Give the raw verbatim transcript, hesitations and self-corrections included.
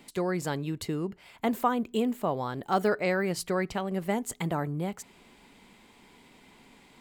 stories on YouTube, and find info on other area storytelling events and our next